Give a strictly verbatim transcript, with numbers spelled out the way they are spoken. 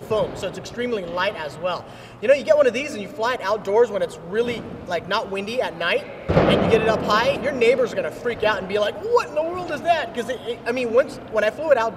foam, so it's extremely light as well. You know, you get one of these and you fly it outdoors when it's really like not windy at night, and you get it up high, your neighbors are gonna freak out and be like, what in the world is that? Because I mean, once when I flew it out